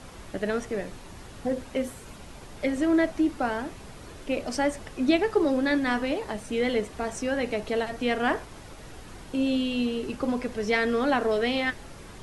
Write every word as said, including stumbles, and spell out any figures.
La tenemos que ver. Es, es, es de una tipa que, o sea, es- llega como una nave así del espacio, de que aquí a la Tierra, y, y como que pues ya, ¿no? La rodean